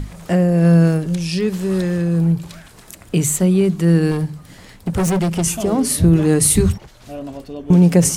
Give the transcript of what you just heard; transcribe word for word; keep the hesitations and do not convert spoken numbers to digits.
Euh, je veux essayer de, de poser des questions sur, sur la communication.